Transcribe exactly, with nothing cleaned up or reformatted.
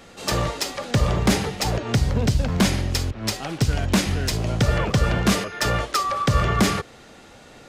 I'm trash.